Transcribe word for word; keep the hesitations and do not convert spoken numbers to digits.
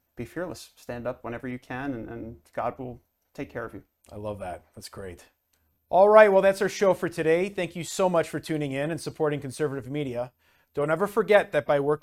be fearless. Stand up whenever you can, and, and God will take care of you. I love that. That's great. All right, well, that's our show for today. Thank you so much for tuning in and supporting conservative media. Don't ever forget that by working